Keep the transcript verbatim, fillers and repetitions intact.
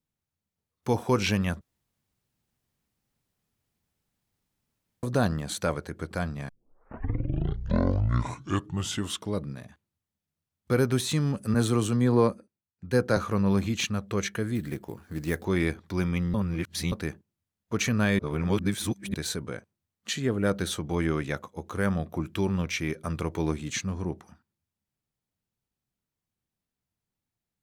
Походження. Завдання ставити питання етносів складне. Передусім, незрозуміло, де та хронологічна точка відліку, від якої племінні всіноти починають вильмодивсувати себе, чи являти собою як окрему культурну чи антропологічну групу.